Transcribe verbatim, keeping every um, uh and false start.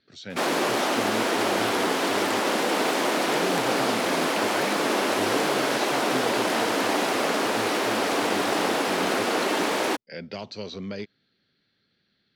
procent en dat was een mee